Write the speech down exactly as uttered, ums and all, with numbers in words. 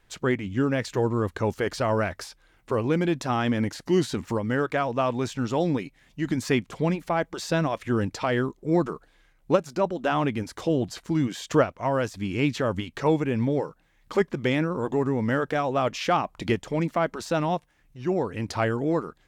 spray to your next order of Cofix R X. For a limited time and exclusive for America Out Loud listeners only, you can save twenty-five percent off your entire order. Let's double down against colds, flus, strep, R S V, H R V, COVID, and more. Click the banner or go to America Out Loud shop to get twenty-five percent off your entire order.